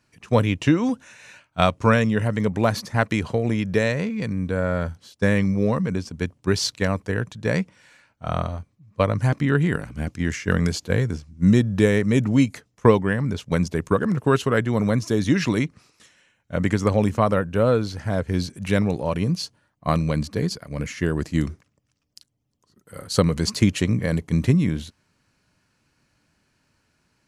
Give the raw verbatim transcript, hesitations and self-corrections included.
twenty-two. Uh, praying you're having a blessed, happy, holy day and uh, staying warm. It is a bit brisk out there today, uh, but I'm happy you're here. I'm happy you're sharing this day, this midday, midweek program, this Wednesday program. And, of course, what I do on Wednesdays usually, uh, because the Holy Father does have his general audience on Wednesdays, I want to share with you uh, some of his teaching, and it continues